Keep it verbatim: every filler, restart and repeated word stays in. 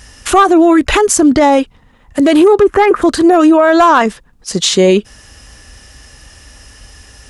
"Father will repent some day, and then he will be thankful to know you are alive," said she.